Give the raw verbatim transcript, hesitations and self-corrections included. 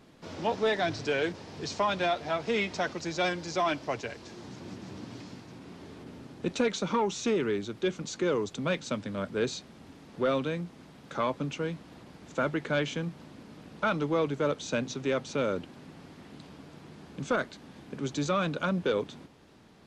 What we're going to do is find out how he tackles his own design project. It takes a whole series of different skills to make something like this: welding, carpentry, fabrication, and a well-developed sense of the absurd. In fact, it was designed and built